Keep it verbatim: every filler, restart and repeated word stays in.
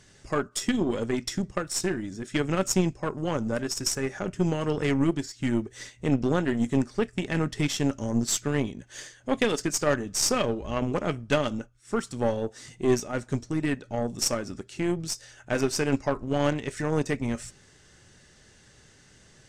part two of a two-part series. If you have not seen part one, that is to say how to model a Rubik's Cube in Blender, you can click the annotation on the screen. Okay, let's get started. So, um, what I've done, first of all, is I've completed all the sides of the cubes. As I've said in part one, if you're only taking a